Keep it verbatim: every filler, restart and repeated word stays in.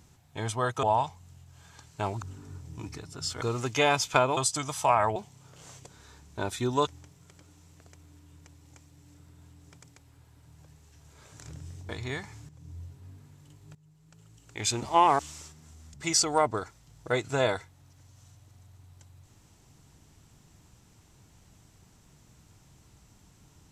Here's where it goes. Wall. Now let me get this right. Go to the gas pedal. Goes through the firewall. Now if you look, right here, here's an arm, piece of rubber right there.